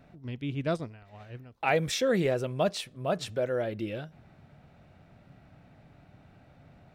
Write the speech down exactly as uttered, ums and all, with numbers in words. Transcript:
maybe he doesn't now. I have no clue. I'm sure he has a much, much better idea.